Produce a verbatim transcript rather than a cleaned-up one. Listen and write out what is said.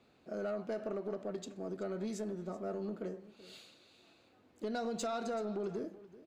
அதெல்லாம் பேப்பரில் கூட படிச்சிருப்போம். அதுக்கான ரீசன் இதுதான், வேறு ஒன்றும் கிடையாது. என்ன ஆகும், சார்ஜ் ஆகும் பொழுது